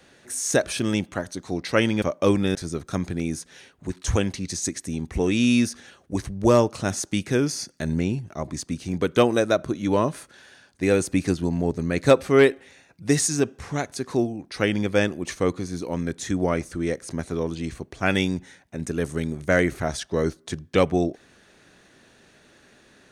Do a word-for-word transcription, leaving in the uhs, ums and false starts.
Exceptionally practical training for owners of companies with twenty to sixty employees, with world-class speakers, and me, I'll be speaking, but don't let that put you off. The other speakers will more than make up for it. This is a practical training event which focuses on the two Y three X methodology for planning and delivering very fast growth to double